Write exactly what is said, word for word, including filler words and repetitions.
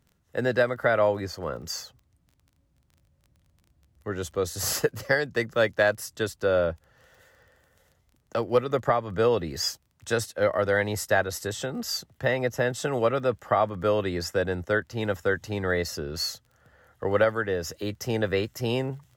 And the Democrat always wins. We're just supposed to sit there and think like that's just a... Uh, what are the probabilities? Just, are there any statisticians paying attention? What are the probabilities that in thirteen of thirteen races, or whatever it is, eighteen of eighteen,